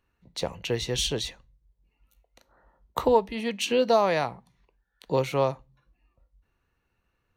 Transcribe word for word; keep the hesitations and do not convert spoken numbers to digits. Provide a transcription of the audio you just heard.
讲这些事情。可我必须知道呀，我说。